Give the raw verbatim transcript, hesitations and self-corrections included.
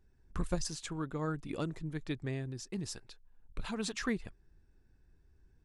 professes to regard the unconvicted man as innocent, but how does it treat him?